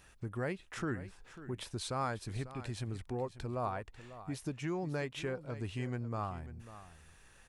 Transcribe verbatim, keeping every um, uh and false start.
The great truth which the science of hypnotism has brought to light is the dual nature of the human mind.